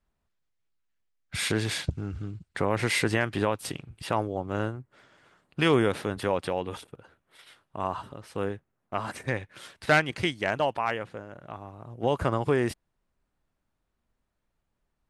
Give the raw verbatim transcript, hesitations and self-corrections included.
时，嗯哼，主要是时间比较紧，像我们六月份就要交论文啊，所以啊，对，虽然你可以延到八月份啊，我可能会